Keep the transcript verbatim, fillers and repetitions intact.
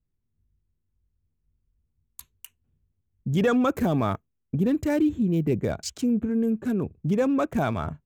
Gidan Makama gidan tarihi ne daga cikin birnin Kano. Gidan Makama